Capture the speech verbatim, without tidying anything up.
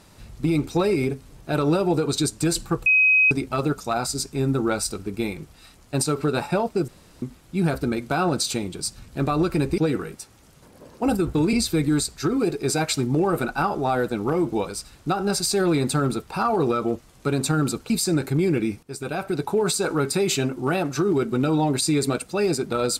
being played at a level that was just disproportionate to the other classes in the rest of the game. And so for the health of the game, you have to make balance changes, and by looking at the play rate. One of the Belize figures, Druid is actually more of an outlier than Rogue was, not necessarily in terms of power level, but in terms of beliefs in the community, is that after the core set rotation, Ramp Druid would no longer see as much play as it does,